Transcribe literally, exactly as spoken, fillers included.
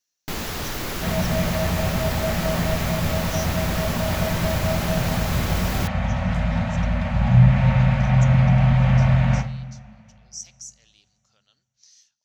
Sex erleben können.